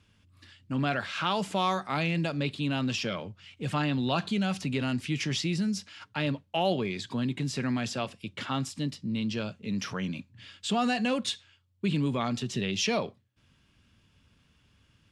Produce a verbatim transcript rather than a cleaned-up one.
No matter how far I end up making on the show, if I am lucky enough to get on future seasons, I am always going to consider myself a constant ninja in training. So on that note, we can move on to today's show.